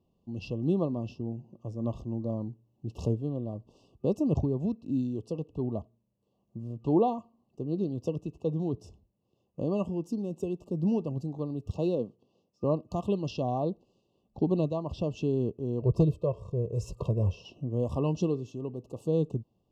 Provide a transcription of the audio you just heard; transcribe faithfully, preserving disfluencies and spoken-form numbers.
משלמים על משהו, אז אנחנו גם מתחייבים אליו. בעצם מחויבות היא יוצרת פעולה. ופעולה, אתם יודעים, יוצרת התקדמות. ואם אנחנו רוצים לייצר התקדמות, אנחנו רוצים כל הזמן להתחייב. זאת אומרת, כך למשל, קחו בן אדם עכשיו שרוצה לפתוח עסק חדש, והחלום שלו זה שיהיה לו בית קפה,